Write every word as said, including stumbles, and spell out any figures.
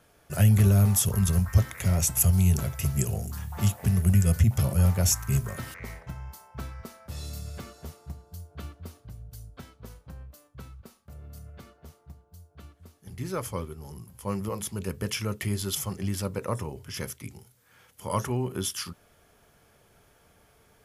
Eingeladen zu unserem Podcast Familienaktivierung. Ich bin Rüdiger Pieper, euer Gastgeber. In dieser Folge nun wollen wir uns mit der Bachelor-Thesis von Elisabeth Otto beschäftigen. Frau Otto ist